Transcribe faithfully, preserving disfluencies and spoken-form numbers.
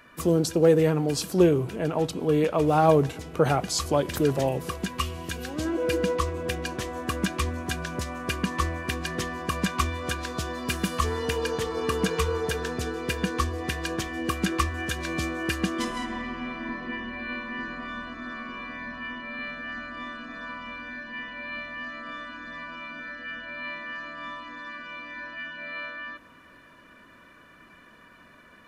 influenced the way the animals flew and ultimately allowed, perhaps, flight to evolve.